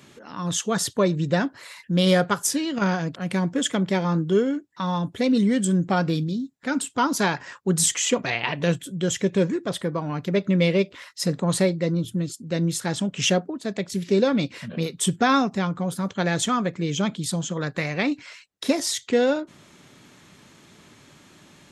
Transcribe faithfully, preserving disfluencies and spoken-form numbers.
en soi, c'est pas évident, mais euh, partir un, un campus comme quarante-deux en plein milieu d'une pandémie, quand tu penses à, aux discussions, ben, de, de ce que tu as vu, parce que bon, en Québec numérique, c'est le conseil d'administration qui chapeaute cette activité-là, mais, ouais. mais tu parles, tu es en constante relation avec les gens qui sont sur le terrain. Qu'est-ce que